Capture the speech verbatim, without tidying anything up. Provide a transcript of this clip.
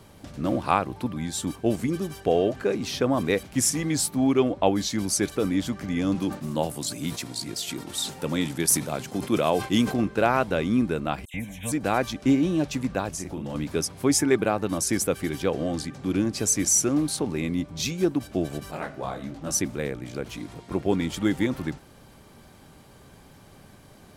Não raro tudo isso ouvindo polca e chamamé, que se misturam ao estilo sertanejo, criando novos ritmos e estilos. Tamanha diversidade cultural, encontrada ainda na religiosidade e em atividades econômicas, foi celebrada na sexta-feira, dia onze, durante a sessão solene Dia do Povo Paraguaio, na Assembleia Legislativa. Proponente do evento,